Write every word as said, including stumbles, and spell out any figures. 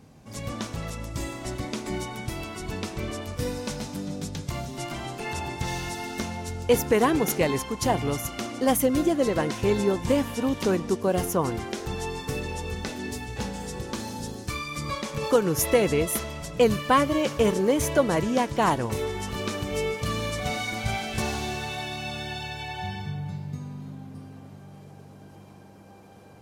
Esperamos que al escucharlos, la semilla del Evangelio dé fruto en tu corazón. Con ustedes, el Padre Ernesto María Caro.